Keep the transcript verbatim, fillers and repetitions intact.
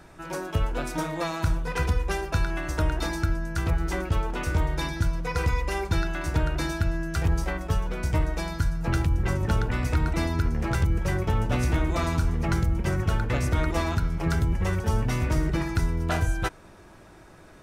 Passe me voir. Passe me voir. Passe me voir. Passe.